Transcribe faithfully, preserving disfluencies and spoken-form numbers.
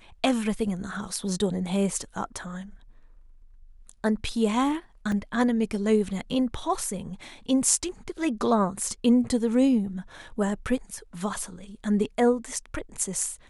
Everything in the house was done in haste at that time. And Pierre and Anna Mikhailovna, in passing, instinctively glanced into the room where Prince Vasily and the eldest princess